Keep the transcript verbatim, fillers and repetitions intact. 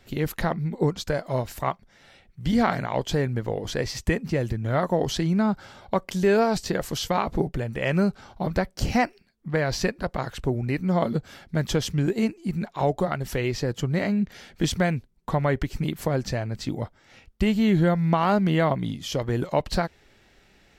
G F-kampen onsdag og frem. Vi har en aftale med vores assistent Hjalte Nørgaard senere, og glæder os til at få svar på blandt andet, om der kan være centerbacks på U nitten-holdet, man tør smide ind i den afgørende fase af turneringen, hvis man kommer i bekneb for alternativer. Det kan I høre meget mere om i såvel optakt